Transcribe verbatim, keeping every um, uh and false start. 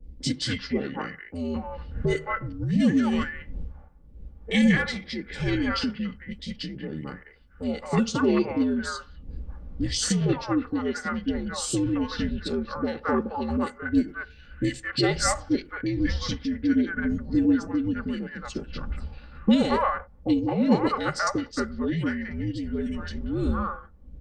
to teach Walmart. Um, but really, any teacher can and should be teaching Walmart. Uh, first of all, there's there's so much work that has to be done. So many students are that far behind that. If just the English teacher did it, there was there would be no construction. But a lot of the aspects of writing and using writing to learn